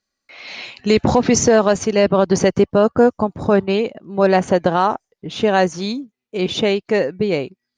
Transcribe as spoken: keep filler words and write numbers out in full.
Les professeurs célèbres de cette époque comprenaient Molla Sadra, Shirazi et Cheikh Behi.